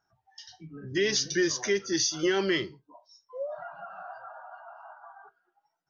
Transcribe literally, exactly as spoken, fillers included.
This biscuit is yummy.